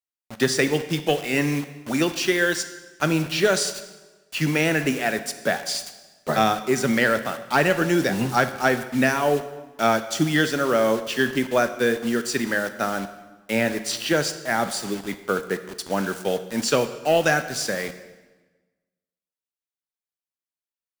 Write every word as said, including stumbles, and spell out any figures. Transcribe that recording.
disabled people in wheelchairs. I mean, just humanity at its best right. uh, is a marathon. I never knew that. Mm-hmm. I've, I've now, uh, two years in a row, cheered people at the New York City Marathon, and it's just absolutely perfect. It's wonderful. And so all that to say,